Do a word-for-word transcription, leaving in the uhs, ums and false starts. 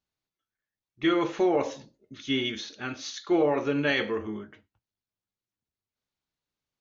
Do a fourth, Jeeves, and score the neighborhood.